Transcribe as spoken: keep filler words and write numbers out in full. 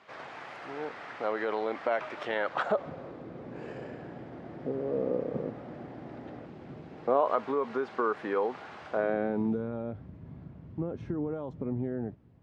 Now we gotta limp back to camp. uh, well, I blew up this burr field, and uh, I'm not sure what else, but I'm hearing a